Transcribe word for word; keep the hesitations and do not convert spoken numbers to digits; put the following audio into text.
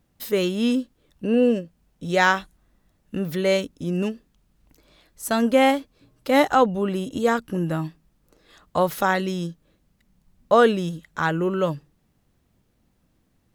Feyi, ŋu, ya, mvle, inu. Sange ke obuli iyakunda, ofali oli alolo.